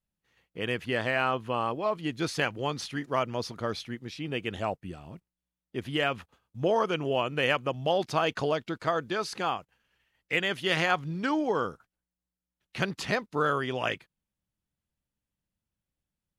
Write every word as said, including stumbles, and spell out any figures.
And if you have, uh, well, if you just have one Street Rod Muscle Car Street Machine, they can help you out. If you have more than one, they have the multi-collector car discount. And if you have newer, contemporary, like